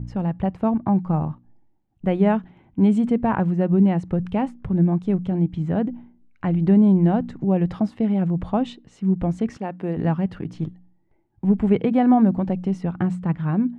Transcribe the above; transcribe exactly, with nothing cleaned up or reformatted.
sur la plateforme Encore. D'ailleurs, n'hésitez pas à vous abonner à ce podcast pour ne manquer aucun épisode, à lui donner une note ou à le transférer à vos proches si vous pensez que cela peut leur être utile. Vous pouvez également me contacter sur Instagram,